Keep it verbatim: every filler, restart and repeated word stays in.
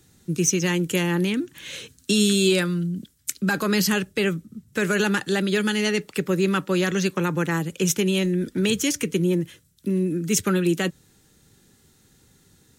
vint-i-sis anys que anem, i va començar per, per veure la, la millor manera de que podíem apoyar-los i col·laborar. Ells tenien metges que tenien disponibilitat